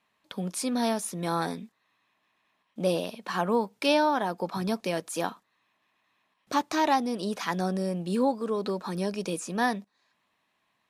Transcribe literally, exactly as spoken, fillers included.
동침하였으면 네, 바로 꾀어라고 번역되었지요. 파타라는 이 단어는 미혹으로도 번역이 되지만